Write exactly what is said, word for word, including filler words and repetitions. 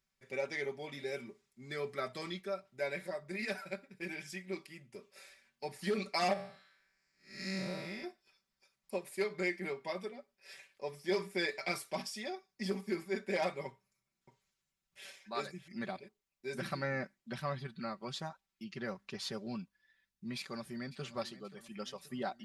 Espérate que no puedo ni leerlo. Neoplatónica de Alejandría en el siglo quinto. Opción A. Opción B, Cleopatra. Opción C, Aspasia. Y opción C, Teano. Vale, difícil, mira, ¿eh? déjame, déjame decirte una cosa. Y creo que según mis conocimientos básicos de filosofía